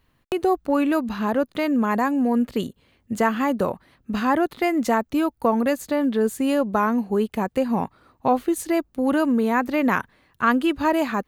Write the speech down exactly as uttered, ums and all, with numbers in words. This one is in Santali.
ᱩᱱᱤ ᱫᱚ ᱯᱳᱭᱞᱳ ᱵᱷᱟᱨᱚᱛ ᱨᱮᱱ ᱢᱟᱨᱟᱝ ᱢᱚᱱᱛᱨᱤ ᱡᱟᱦᱟᱸᱭ ᱫᱚ ᱵᱷᱟᱨᱚᱛ ᱨᱮᱱ ᱡᱟᱹᱛᱤᱭᱚ ᱠᱚᱝᱜᱨᱮᱥ ᱨᱮᱱ ᱨᱟᱹᱥᱤᱭᱟᱹ ᱵᱟᱝ ᱦᱩᱭ ᱠᱟᱛᱮ ᱦᱚᱸ ᱟᱹᱯᱷᱤᱥ ᱨᱮ ᱯᱩᱨᱟᱹ ᱢᱮᱭᱟᱫ ᱨᱮᱱᱟᱜ ᱟᱸᱜᱤᱵᱷᱟᱨ ᱮ ᱦᱟᱛᱟᱣ